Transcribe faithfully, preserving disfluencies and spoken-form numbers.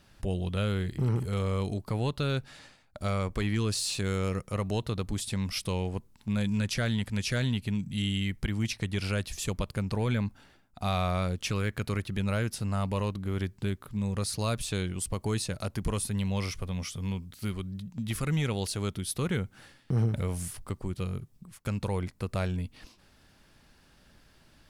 полу, да, угу. У кого-то появилась работа, допустим, что вот начальник-начальник и привычка держать все под контролем, а человек, который тебе нравится, наоборот, говорит, так, ну, расслабься, успокойся, а ты просто не можешь, потому что, ну, ты вот деформировался в эту историю, угу. в какую-то, в контроль тотальный.